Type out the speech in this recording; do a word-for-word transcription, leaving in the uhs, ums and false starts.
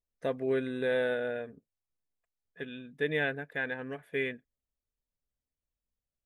طب وال الدنيا هناك يعني هنروح فين؟